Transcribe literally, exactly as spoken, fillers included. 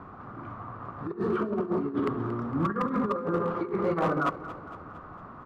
This tool is really good if they have enough